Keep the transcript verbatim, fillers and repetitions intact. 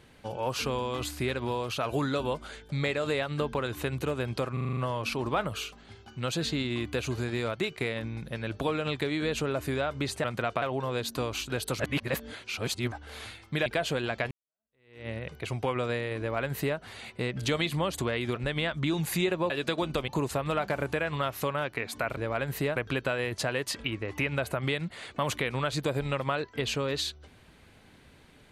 osos, ciervos, algún lobo, merodeando por el centro de entornos urbanos. No sé si te sucedió a ti, que en, en el pueblo en el que vives o en la ciudad viste ante la pared alguno de estos de estos tigres. Sois Mira, el caso en La Cañada, eh, que es un pueblo de, de Valencia, eh, yo mismo estuve ahí durante la pandemia, vi un ciervo, yo te cuento, cruzando la carretera en una zona que está de Valencia, repleta de chalets y de tiendas también. Vamos, que en una situación normal eso es